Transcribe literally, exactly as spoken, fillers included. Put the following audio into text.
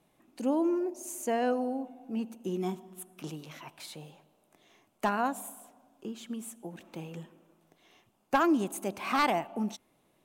Darum soll mit ihnen das Gleiche geschehen. Das ist mein Urteil. Gang jetzt dorthin und